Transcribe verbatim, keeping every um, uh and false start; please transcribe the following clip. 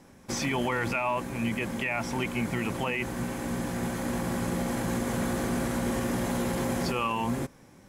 Seal wears out and you get gas leaking through the plate. So